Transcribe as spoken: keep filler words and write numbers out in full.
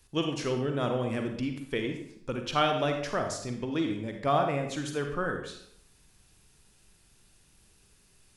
Little children not only have a deep faith, but a childlike trust in believing that God answers their prayers.